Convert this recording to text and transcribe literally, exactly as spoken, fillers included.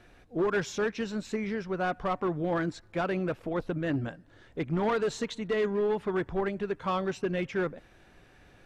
Order searches and seizures without proper warrants, gutting the Fourth Amendment. Ignore the sixty day rule for reporting to the Congress the nature of